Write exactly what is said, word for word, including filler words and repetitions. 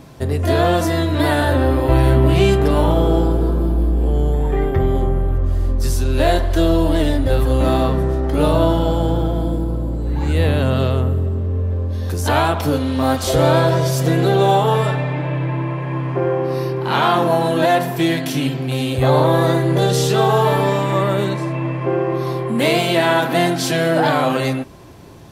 And it doesn't matter where we go, just let the wind of love blow, yeah. Cause I put my trust in the Lord, I won't let fear keep me on the shores. May I venture out in